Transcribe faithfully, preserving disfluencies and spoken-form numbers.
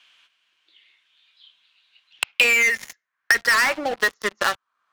is a diagnosis of